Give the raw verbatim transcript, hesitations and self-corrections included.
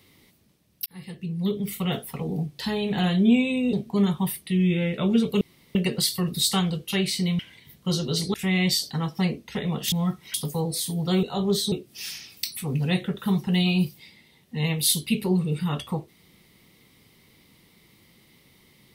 I had been looking for it for a long time, and I knew I wasn't going to have to, uh, I wasn't going to get this for the standard pricing anymore, because it was press, and I think pretty much more of all sold out. I was from the record company, um, so people who had copies